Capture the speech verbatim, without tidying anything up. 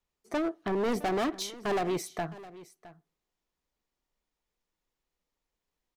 El mes de maig, a la vista.